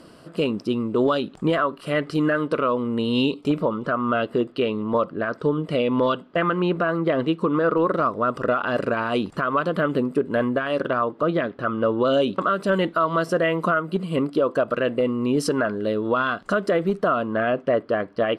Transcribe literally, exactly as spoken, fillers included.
เก่งจริงด้วยเนี่ยเอาแค่ที่นั่งตรงนี้ที่ผมทำมาคือเก่งหมดแล้วทุ่มเทหมดแต่มันมีบางอย่างที่คุณไม่รู้หรอกว่าเพราะอะไรถามว่าถ้าทำถึงจุดนั้นได้เราก็อยากทำนะเว้ยทำเอาชาวเน็ตออกมาแสดงความคิดเห็นเกี่ยวกับประเด็นนี้สนั่นเลยว่าเข้าใจพี่ต่อนะแต่จากใจ